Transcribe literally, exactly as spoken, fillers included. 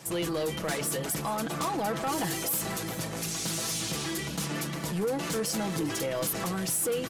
Low prices on all our products. Your personal details are safe